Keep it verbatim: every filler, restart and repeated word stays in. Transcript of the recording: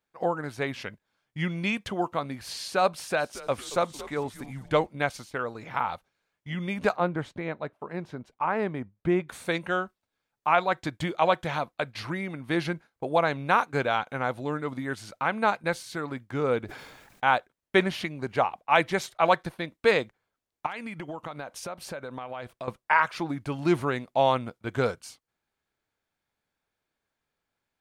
organization, you need to work on these subsets of sub-skills that you don't necessarily have. You need to understand, like, for instance, I am a big thinker. I like to do, I like to have a dream and vision, but what I'm not good at, and I've learned over the years, is I'm not necessarily good at finishing the job. I just, I like to think big. I need to work on that subset in my life of actually delivering on the goods.